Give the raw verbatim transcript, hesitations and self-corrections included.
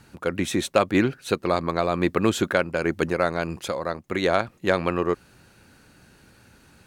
kondisi stabil setelah mengalami penusukan dari penyerangan seorang pria yang menurut